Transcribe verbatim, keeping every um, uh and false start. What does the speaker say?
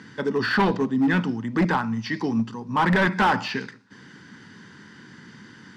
dello sciopero dei minatori britannici contro Margaret Thatcher.